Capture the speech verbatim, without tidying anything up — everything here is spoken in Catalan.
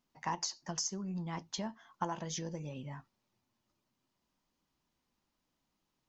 destacats del seu llinatge a la regió de Lleida.